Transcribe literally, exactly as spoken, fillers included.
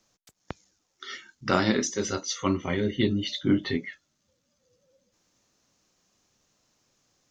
Daher ist der Satz von Weil hier nicht gültig.